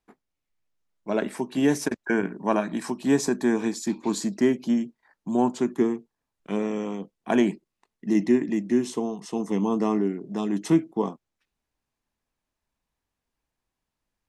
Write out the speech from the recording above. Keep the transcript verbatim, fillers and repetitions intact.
Voilà, il faut qu'il y ait cette, euh, voilà, il faut qu'il y ait cette réciprocité qui montre que, euh, allez, les deux, les deux sont, sont vraiment dans le, dans le truc, quoi.